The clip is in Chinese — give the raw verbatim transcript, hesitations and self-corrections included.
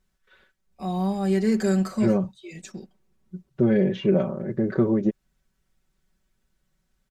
哦，也得跟客户是吧？接触。对，是的，跟客户接。